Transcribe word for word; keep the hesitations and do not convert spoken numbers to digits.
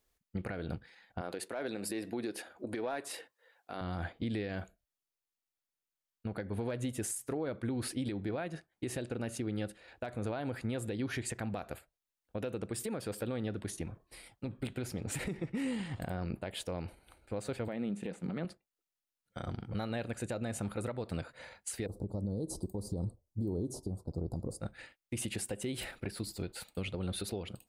неправильным. То есть правильным здесь будет убивать или, ну, как бы выводить из строя плюс или убивать, если альтернативы нет, так называемых не сдающихся комбатов. Вот это допустимо, все остальное недопустимо. Ну, плюс-минус. Так что философия войны – интересный момент. Она, наверное, кстати, одна из самых разработанных сфер прикладной этики после биоэтики, в которой там просто тысячи статей присутствует, тоже довольно все сложно.